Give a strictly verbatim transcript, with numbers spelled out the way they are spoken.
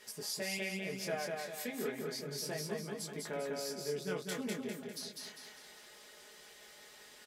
It's the same exact fingerings and the same movements because there's no tuning difference.